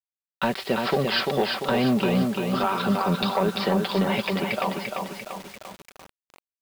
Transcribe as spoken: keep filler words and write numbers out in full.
Als der Funkspruch einging, brach im Kontrollzentrum Hektik auf.